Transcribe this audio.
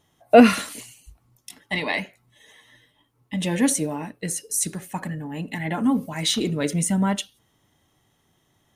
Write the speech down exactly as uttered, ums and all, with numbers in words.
Ugh. Anyway. And JoJo Siwa is super fucking annoying, and I don't know why she annoys me so much.